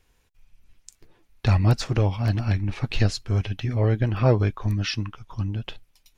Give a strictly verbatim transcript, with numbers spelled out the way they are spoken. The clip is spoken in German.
Damals wurde auch eine eigene Verkehrsbehörde, die Oregon Highway Commission, gegründet.